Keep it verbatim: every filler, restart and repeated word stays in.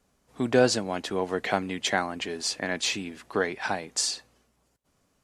Who doesn't want to overcome new challenges and achieve great heights?